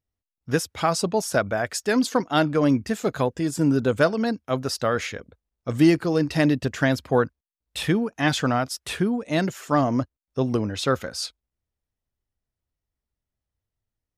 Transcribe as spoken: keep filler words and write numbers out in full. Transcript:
This possible setback stems from ongoing difficulties in the development of the Starship, a vehicle intended to transport two astronauts to and from the lunar surface.